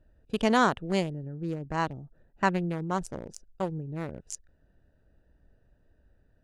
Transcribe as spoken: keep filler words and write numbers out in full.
He cannot win in a real battle, having no muscles, only nerves.